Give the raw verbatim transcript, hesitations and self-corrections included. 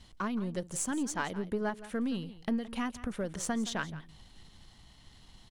I knew that the sunny side would be left for me, and that cats prefer the sunshine.